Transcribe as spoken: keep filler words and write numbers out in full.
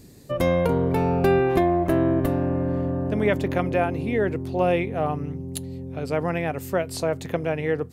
Then we have to come down here to play, um, as I'm running out of frets, so I have to come down here to